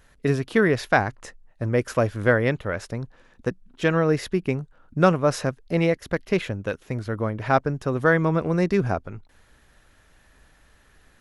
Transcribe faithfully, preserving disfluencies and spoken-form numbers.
It is a curious fact, and makes life very interesting, that generally speaking, none of us have any expectation that things are going to happen till the very moment when they do happen.